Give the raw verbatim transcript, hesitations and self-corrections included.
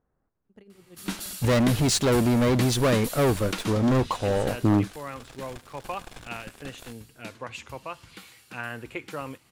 Then he slowly made his way over to a milk hall. It's a twenty-four ounce rolled copper, uh, finished in uh, brushed copper, and the kick drum